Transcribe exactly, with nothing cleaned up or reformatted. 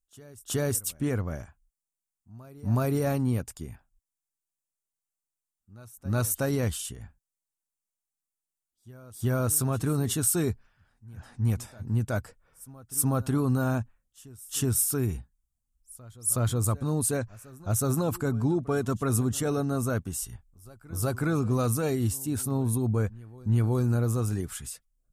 Часть первая. Марионетки. Настоящее. Я смотрю на часы. Нет, не так. Смотрю на часы. Саша запнулся, осознав, как глупо это прозвучало на записи. Закрыл глаза и стиснул зубы, невольно разозлившись.